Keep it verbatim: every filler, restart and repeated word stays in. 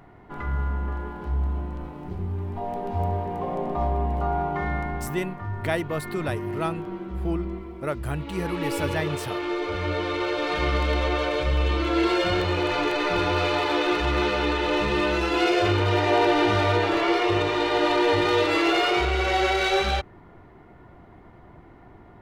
Yes दिन गाई बस्तुलाई रङ, फुल र घन्टीहरूले सजाइन्छ।